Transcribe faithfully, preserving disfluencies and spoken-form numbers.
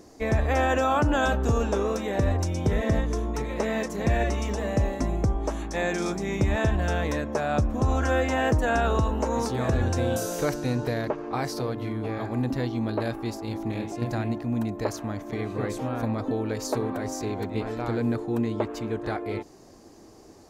Yeah, I don't know to lose, yeah, yeah, yeah, teddy lay. I do hear na yata, pura yata, oh, young thing. First thing that I saw you, yeah. I wanna tell you my love is infinite. Yeah. That's my favorite. For my whole life, soul I save it. To learn the whole new you till you die it.